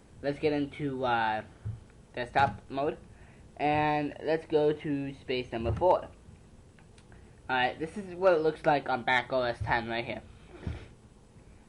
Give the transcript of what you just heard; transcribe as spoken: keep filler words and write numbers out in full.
let's get into uh, desktop mode, and let's go to space number four. Alright, this is what it looks like on Mac O S ten right here.